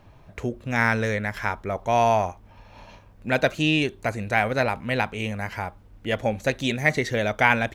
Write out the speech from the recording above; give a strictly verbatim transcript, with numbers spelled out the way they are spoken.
ทุกงานเลยนะครับแล้วก็แล้วแต่พี่ตัดสินใจว่าจะรับไม่รับเองนะครับเดี๋ยวผมสกรีนให้เฉยๆแล้วกันแล้ว